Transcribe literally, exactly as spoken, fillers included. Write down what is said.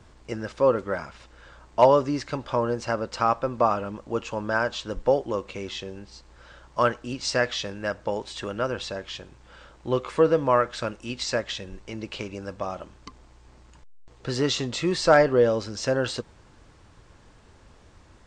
in the photograph. All of these components have a top and bottom which will match the bolt locations on each section that bolts to another section. Look for the marks on each section indicating the bottom. Position two side rails and center support